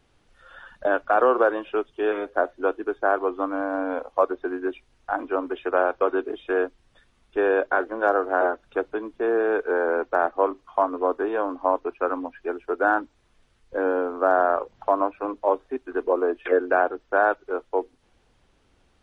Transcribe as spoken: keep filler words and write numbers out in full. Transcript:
قرار بر این شد که تسهیلاتی به سربازان حادثه دیده انجام بشه و داده بشه که از این قرار هست کسانی که به هر حال خانواده اونها دچار مشکل شدن و خانه‌شون آسیب دیده بالای چهل درصد، خب